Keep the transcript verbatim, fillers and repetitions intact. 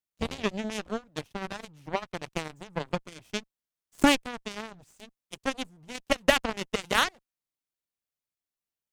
Quel est le numéro de chandail du joueur que le Canadien va repêcher? cinquante et un aussi. Et tenez-vous bien, quelle date on était, Yann?